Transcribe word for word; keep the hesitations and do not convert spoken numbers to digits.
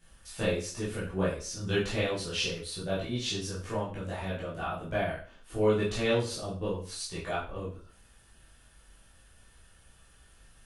face different ways, and their tails are shaped so that each is in front of the head of the other bear, for the tails of both stick up over them.